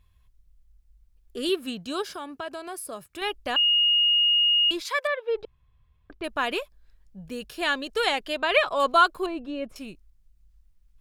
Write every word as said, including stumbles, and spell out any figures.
এই ভিডিও সম্পাদনা সফ্টওয়্যারটা পেশাদার ভিডিও তৈরি করতে পারে দেখে আমি তো একেবারে অবাক হয়ে গিয়েছি!